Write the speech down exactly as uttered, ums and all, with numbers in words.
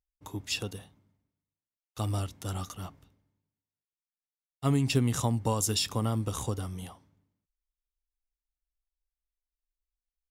کوب شده. قمر در عقرب. همین که میخوام بازش کنم به خودم میام.